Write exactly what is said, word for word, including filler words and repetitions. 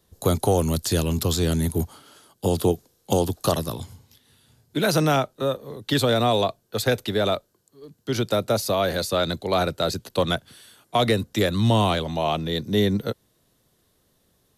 koonnut, että siellä on tosiaan niin kuin oltu, oltu kartalla. Yleensä nämä kisojen alla, jos hetki vielä pysytään tässä aiheessa ennen kuin lähdetään sitten tonne agenttien maailmaan, niin, niin